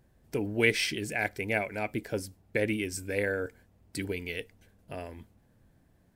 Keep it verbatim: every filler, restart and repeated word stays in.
the wish is acting out, not because Betty is there doing it. Um,